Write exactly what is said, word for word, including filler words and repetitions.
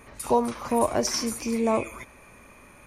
Kawmkhawh a si ti lo.